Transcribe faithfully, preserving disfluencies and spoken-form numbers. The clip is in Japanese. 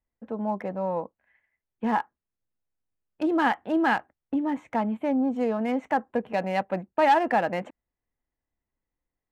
と思うけど、いや、今今今しかにせんにじゅうよねんしか時がね、やっぱいっぱいあるからね。